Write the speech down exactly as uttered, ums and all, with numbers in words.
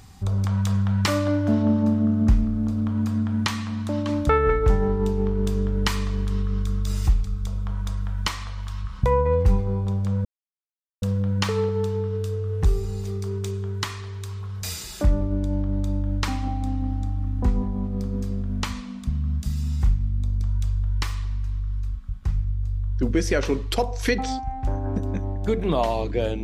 Du bist ja schon topfit. Guten Morgen.